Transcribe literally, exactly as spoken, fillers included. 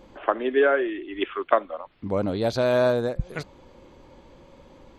familia y, y disfrutando, ¿no? Bueno, ya se...